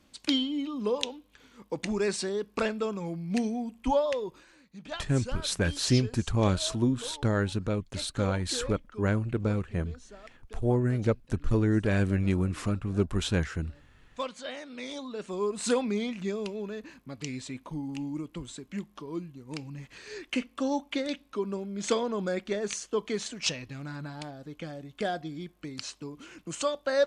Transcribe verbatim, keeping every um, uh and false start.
stilo, oppure se prendono un mutuo. Tempests that seemed to toss loose stars about the sky swept round about him, pouring up the pillared avenue in front of the procession. Forse mille, forse un milione, ma di sicuro tu sei più coglione. Checco, checco, non mi sono mai chiesto che succede a una nave carica di pesto. Non so per